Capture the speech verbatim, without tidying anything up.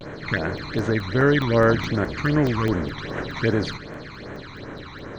cat is a very large nocturnal rodent that is